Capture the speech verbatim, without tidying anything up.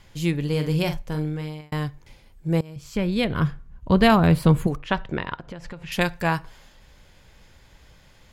julledigheten med, med tjejerna. Och det har jag ju som fortsatt med. Att jag ska försöka